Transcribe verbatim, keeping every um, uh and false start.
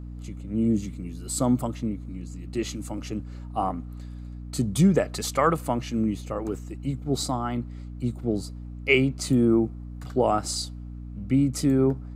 that you can use. You can use the sum function, you can use the addition function. Um, to do that, to start a function, you start with the equal sign equals A two plus B two,